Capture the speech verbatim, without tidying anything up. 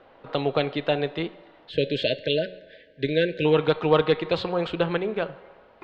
temukan kita nanti suatu saat kelak dengan keluarga-keluarga kita semua yang sudah meninggal.